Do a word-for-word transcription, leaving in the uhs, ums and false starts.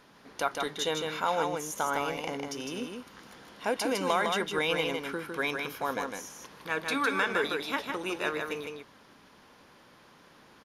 Doctor Jim Howenstein, M D, How to Enlarge Your Brain and Improve Brain Performance. Now do remember, you can't believe everything you